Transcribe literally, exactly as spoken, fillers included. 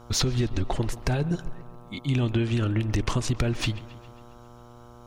Au soviet de Kronstadt, il en devient l'une des principales figures.